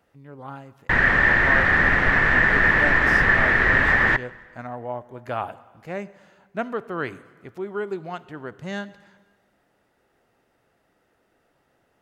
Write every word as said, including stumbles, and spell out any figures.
in your life, in your heart, our relationship and our walk with God. Okay? Number three, if we really want to repent,